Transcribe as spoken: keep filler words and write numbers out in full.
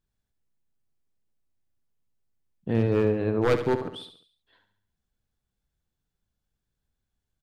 آه، وايت ووكرز.